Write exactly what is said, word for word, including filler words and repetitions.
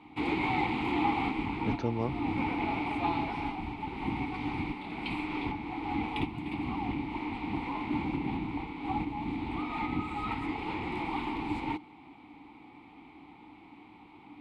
E tamam.